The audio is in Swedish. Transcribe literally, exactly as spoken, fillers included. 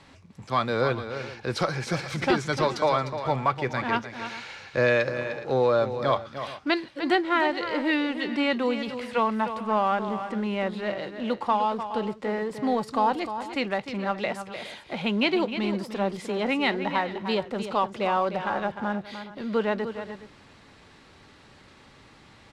Ta en öl. Eller ta, pilsner, ta, ta en pommack helt enkelt. Eh, och, ja. Men den här, hur det då gick från att vara lite mer lokalt och lite småskaligt tillverkning av läsk, hänger det ihop med industrialiseringen, det här vetenskapliga och det här att man började